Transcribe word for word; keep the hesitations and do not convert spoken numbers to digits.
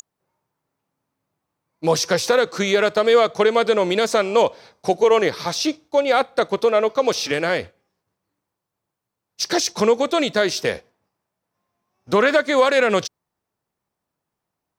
もしかしたら悔い改めはこれまでの皆さんの心に端っこにあったことなのかもしれない。しかしこのことに対してどれだけ我らの